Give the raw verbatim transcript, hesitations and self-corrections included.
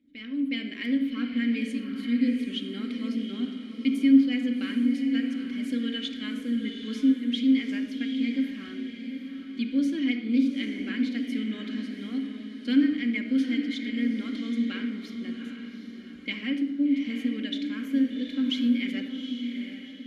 Sperrung werden alle fahrplanmäßigen Züge zwischen Nordhausen Nord bzw. Bahnhofsplatz und Hesseröder Straße mit Bussen im Schienenersatzverkehr gefahren. Die Busse halten nicht an der Bahnstation Nordhausen Nord, sondern an der Bushaltestelle Nordhausen Bahnhofsplatz. Der Haltepunkt Hesseröder Straße wird vom Schienenersatz